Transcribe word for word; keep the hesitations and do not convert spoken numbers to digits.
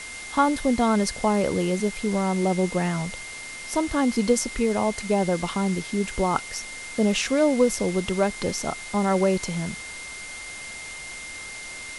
Hans went on as quietly as if he were on level ground. Sometimes he disappeared altogether behind the huge blocks, then a shrill whistle would direct us on our way to him.